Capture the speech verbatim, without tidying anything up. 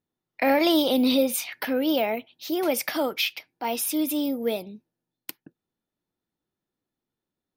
Early in his career, he was coached by Susie Wynn.